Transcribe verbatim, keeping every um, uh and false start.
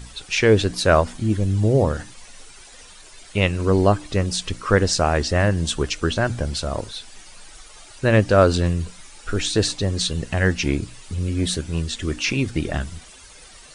shows itself even more in reluctance to criticize ends which present themselves than it does in persistence and energy in the use of means to achieve the end.